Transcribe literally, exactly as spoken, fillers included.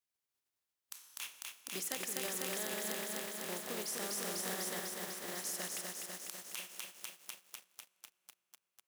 bisatu bya munaana okubisa munaana na ssatu